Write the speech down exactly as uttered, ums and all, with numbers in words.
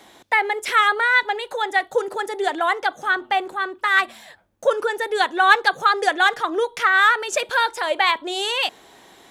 แต่มันช้ามากมันไม่ควรจะคุณควรจะเดือดร้อนกับความเป็นความตายคุณควรจะเดือดร้อนกับความเดือดร้อนของลูกค้าไม่ใช่เพิกเฉยแบบนี้